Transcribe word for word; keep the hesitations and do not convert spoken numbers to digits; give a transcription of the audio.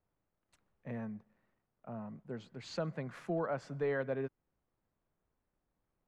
And um, there's there's something for us there that is